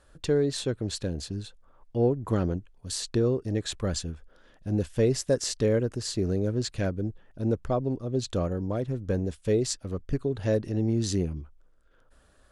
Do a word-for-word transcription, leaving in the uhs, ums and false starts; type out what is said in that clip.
Military circumstances, old Grammont was still inexpressive, and the face that stared at the ceiling of his cabin and the problem of his daughter might have been the face of a pickled head in a museum.